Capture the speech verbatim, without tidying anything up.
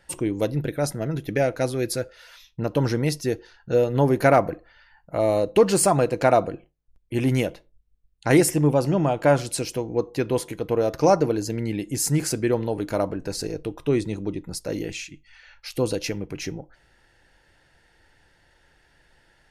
в один прекрасный момент у тебя оказывается на том же месте новый корабль. Тот же самый это корабль или нет? А если мы возьмем и окажется, что вот те доски, которые откладывали, заменили, и с них соберем новый корабль Тесея, то кто из них будет настоящий? Что, зачем и почему?